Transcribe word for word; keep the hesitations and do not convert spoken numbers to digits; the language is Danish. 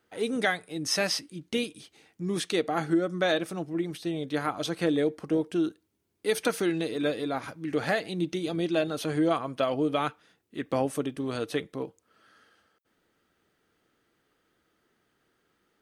Ikke engang en SaaS-idé. Nu skal jeg bare høre dem, hvad er det for nogle problemstillinger, de har, og så kan jeg lave produktet efterfølgende, eller, eller vil du have en idé om et eller andet, og så høre, om der overhovedet var et behov for det, du havde tænkt på?